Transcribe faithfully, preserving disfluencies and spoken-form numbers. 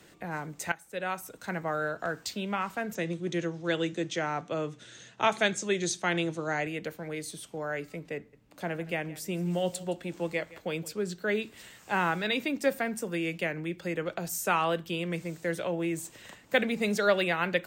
um, tested us, kind of our, our team offense. I think we did a really good job of offensively just finding a variety of different ways to score. I think that kind of, again, seeing multiple people get points was great. Um, and I think defensively, again, we played a, a solid game. I think there's always going to be things early on to